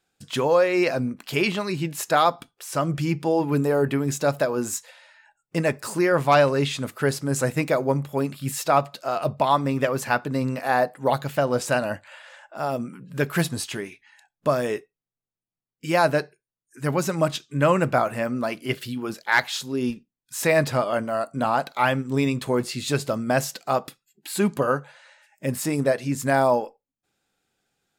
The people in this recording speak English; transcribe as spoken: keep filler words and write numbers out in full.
joy. Um, occasionally he'd stop some people when they were doing stuff that was in a clear violation of Christmas. I think at one point he stopped uh, a bombing that was happening at Rockefeller Center, um, the Christmas tree. But yeah, that there wasn't much known about him. Like if he was actually Santa or not. I'm leaning towards he's just a messed up super, and seeing that he's now